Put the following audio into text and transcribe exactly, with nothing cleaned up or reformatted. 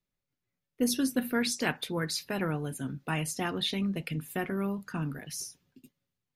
This was the first step towards federalism by establishing the Confederal Congress.